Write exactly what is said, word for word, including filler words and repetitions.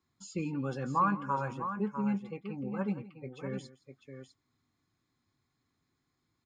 The scene was a montage of Vivian taking wedding pictures.